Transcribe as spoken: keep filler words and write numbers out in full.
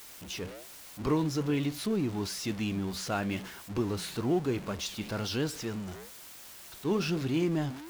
Бронзовое лицо его с седыми усами было строго и почти торжественно. В то же время